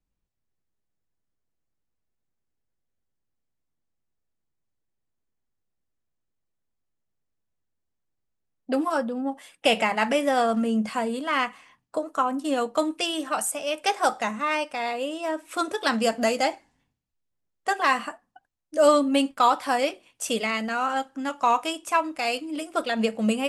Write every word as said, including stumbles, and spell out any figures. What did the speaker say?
Đúng rồi, đúng rồi. Kể cả là bây giờ mình thấy là cũng có nhiều công ty họ sẽ kết hợp cả hai cái ờ, phương thức làm việc đấy đấy. Tức là ừ, mình có thấy chỉ là nó nó có cái trong cái lĩnh vực làm việc của mình hay